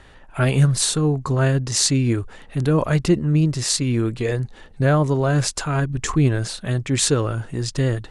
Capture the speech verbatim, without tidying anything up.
I am so glad to see you, and oh, I didn't mean to see you again. Now the last tie between us, Aunt Drusilla, is dead.